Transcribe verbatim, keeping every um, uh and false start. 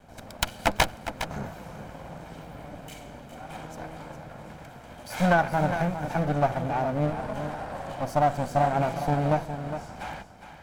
بسم الله الرحمن الرحيم. الحمد لله رب العالمين والصلاة والسلام على رسول الله